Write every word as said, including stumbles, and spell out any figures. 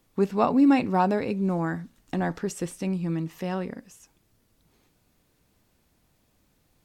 with what we might rather ignore in our persisting human failures.